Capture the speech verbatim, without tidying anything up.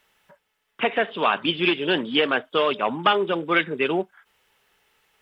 텍사스와 미주리 주는 이에 맞서 연방정부를 상대로